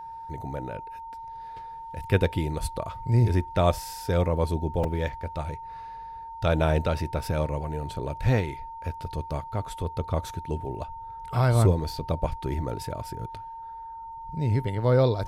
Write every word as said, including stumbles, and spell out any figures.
niin kuin mennä, että et ketä kiinnostaa. Niin. Ja sitten taas seuraava sukupolvi ehkä tai, tai näin, tai sitä seuraava, niin on sellainen, että hei, että tota, kaksituhattakaksikymmentäluvulla Aivan. Suomessa tapahtui ihmeellisiä asioita. Niin, hyvinkin voi olla.